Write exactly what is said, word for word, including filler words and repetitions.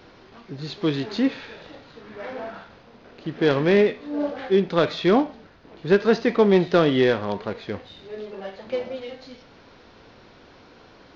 dispositif qui permet une traction. Vous êtes resté combien de temps hier en traction? quatre minutes.